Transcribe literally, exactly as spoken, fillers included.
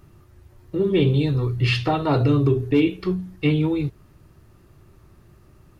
Um menino está nadando peito em um